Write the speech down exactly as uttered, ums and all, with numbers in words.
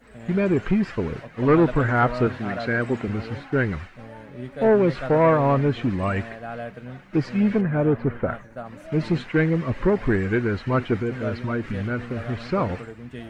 He met her peacefully, a little perhaps as an example to Missus Stringham. Oh, as far on as you like. This even had its effect. Missus Stringham appropriated as much of it as might be meant for herself,